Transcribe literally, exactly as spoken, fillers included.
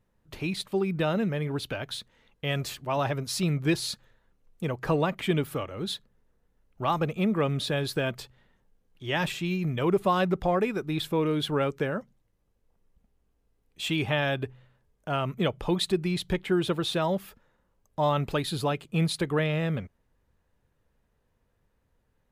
tastefully done in many respects. And while I haven't seen this, you know, collection of photos, Robin Ingram says that, yeah, she notified the party that these photos were out there. She had, um, you know, posted these pictures of herself on places like Instagram and